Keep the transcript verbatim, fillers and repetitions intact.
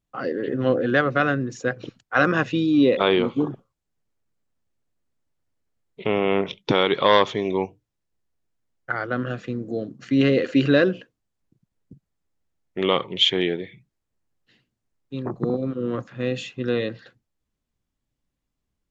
المو- اللعبة فعلا مش سهلة. عالمها فيه ايوه. نجوم. امم تاري اه في نجوم. عالمها فيه نجوم، فيه فيه هلال. لا مش هي دي. فيه نجوم وما فيهاش هلال.